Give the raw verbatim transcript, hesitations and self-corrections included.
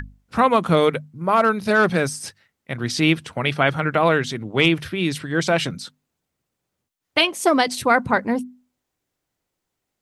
promo code Modern Therapists, and receive twenty-five hundred dollars in waived fees for your sessions. Thanks so much to our partners.